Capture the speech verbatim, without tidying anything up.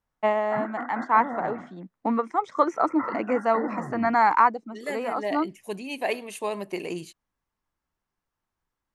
آآ م مش عارفة أوي فيه، وما بافهمش خالص أصلًا في الأجازة، وحاسة إن أنا قاعدة في لا، لا، مسؤولية لأ، أصلًا. أنتِ خديني في أي مشوار ما تقلقيش.